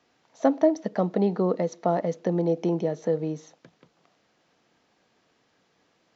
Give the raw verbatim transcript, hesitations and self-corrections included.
Sometimes the company go as far as terminating their service